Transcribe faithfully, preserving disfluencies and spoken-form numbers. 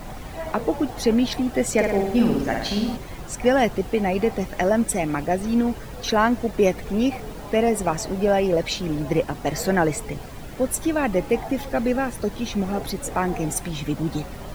A pokud přemýšlíte, s jakou knihou začít, skvělé tipy najdete v L M C magazínu článku pět knih, které z vás udělají lepší lídry a personalisty. Poctivá detektivka by vás totiž mohla před spánkem spíš vybudit.